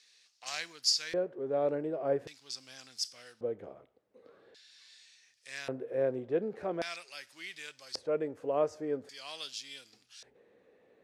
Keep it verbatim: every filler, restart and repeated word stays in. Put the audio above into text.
I would say it without any, I think was a man inspired by God. And, and he didn't come at it like we did by studying philosophy and theology and